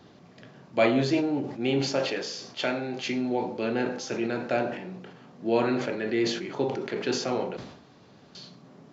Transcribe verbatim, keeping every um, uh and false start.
By using Names such as Chan Cheng Wah Bernard Selena Tan and Warren Fernandez We Hope to capture Some of The